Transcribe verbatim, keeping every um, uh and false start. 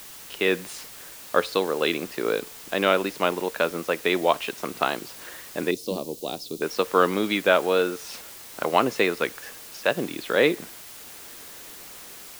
kids are still relating to it. I know at least my little cousins, like, they watch it sometimes, and they still have a blast with it. So for a movie that was, I want to say it was like seventies, right?